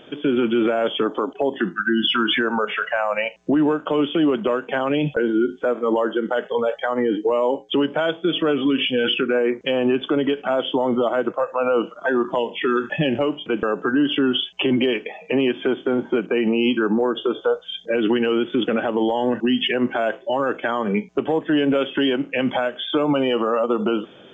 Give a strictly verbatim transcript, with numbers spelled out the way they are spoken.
This is a disaster for poultry producers here in Mercer County. We work closely with Darke County, as it's having a large impact on that county as well. So we passed this resolution yesterday, and it's going to get passed along to the Ohio Department of Agriculture in hopes that our producers can get any assistance that they need or more assistance. As we know, this is going to have a long reach impact on our county. The poultry industry im- impacts so many of our other businesses.